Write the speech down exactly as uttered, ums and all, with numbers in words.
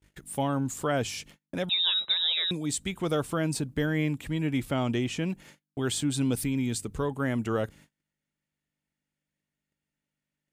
Farm Fresh, and every we speak with our friends at Berrien Community Foundation, where Susan Matheny is the program director.